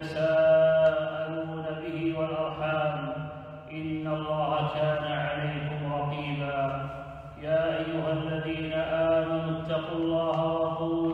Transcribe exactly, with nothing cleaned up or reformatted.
تساءلون به والأرحام إن الله كان عليكم رقيبا. يا أيها الذين آمنوا اتقوا الله وقولوا